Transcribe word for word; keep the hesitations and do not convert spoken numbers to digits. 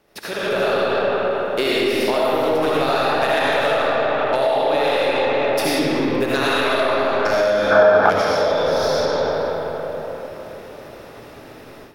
Crypto is on four twenty-five back all the way to the nine.